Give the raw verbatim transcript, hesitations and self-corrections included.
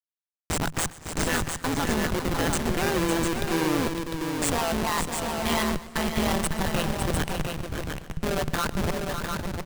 So, yeah, and I guess, okay,